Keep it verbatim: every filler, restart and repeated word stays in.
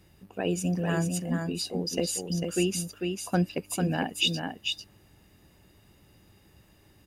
grazing lands and resources increased, conflicts emerged.